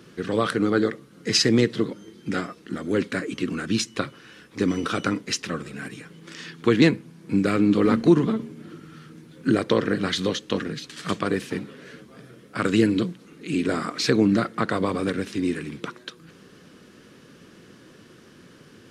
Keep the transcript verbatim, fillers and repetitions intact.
El rodaje en Nueva York, ese metro da la vuelta y tiene una vista de Manhattan extraordinaria. Pues bien, dando la curva, la torre, las dos torres aparecen ardiendo y la segunda acababa de recibir el impacto.